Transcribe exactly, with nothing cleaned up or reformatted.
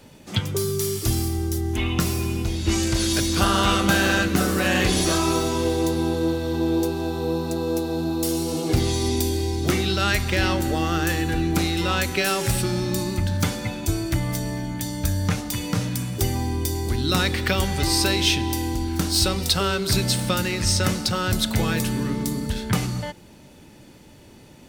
Palm and Marengo, we like our wine and we like our food. We like conversation, sometimes it's funny, sometimes quite rude.